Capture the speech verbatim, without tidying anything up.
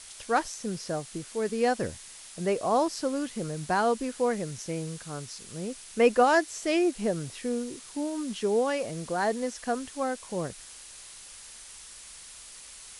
thrusts himself before the other, and they all salute him and bow before him, saying constantly, "May God save him through whom joy and gladness come to our court."